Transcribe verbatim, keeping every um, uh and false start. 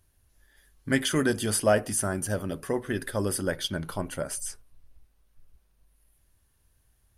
Make sure that your slide designs have an appropriate color selection and contrasts.